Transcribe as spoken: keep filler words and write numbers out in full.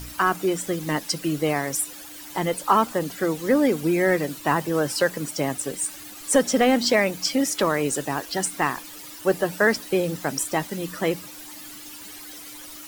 obviously meant to be theirs, and it's often through really weird and fabulous circumstances. So today I'm sharing two stories about just that, with the first being from Stephanie Clay.